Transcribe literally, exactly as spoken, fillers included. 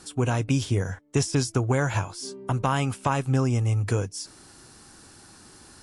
would I be here? This is the warehouse. I'm buying five million in goods.